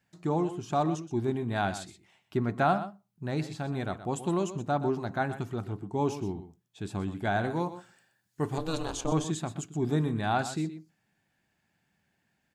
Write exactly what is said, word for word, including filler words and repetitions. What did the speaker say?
και όλους τους άλλους που δεν είναι άσοι. Και μετά να είσαι σαν ιεραπόστολος, μετά μπορείς να κάνεις το φιλανθρωπικό σου σε εισαγωγικά έργο, προσπαθώντας να σώσεις αυτούς που δεν είναι άσοι,